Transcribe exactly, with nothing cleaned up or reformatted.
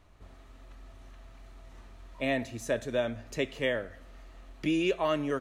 And he said to them, "Take care, be on your